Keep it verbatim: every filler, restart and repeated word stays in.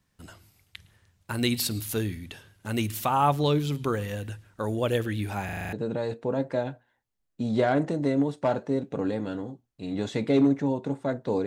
I need some food. I need five loaves of bread or whatever you have. Otra vez por acá y ya entendemos parte del problema, ¿no? Y yo sé que hay muchos otros factores.